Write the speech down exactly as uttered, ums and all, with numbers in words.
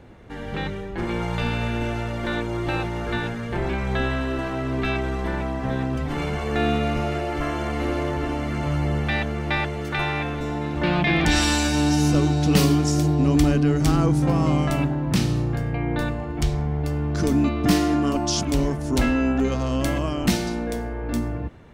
So close, no matter how far. Couldn't be much more from the heart.